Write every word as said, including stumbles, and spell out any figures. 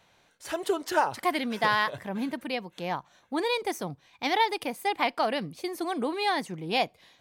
삼촌차 축하드립니다. 그럼 힌트풀이 해볼게요. 오늘 힌트송 에메랄드 캐슬 발걸음, 신승훈 로미오와 줄리엣,